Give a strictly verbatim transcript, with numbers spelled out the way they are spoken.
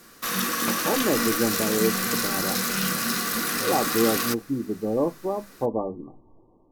One wyglądały jak stara. Ja była znów niby dorosła, poważna.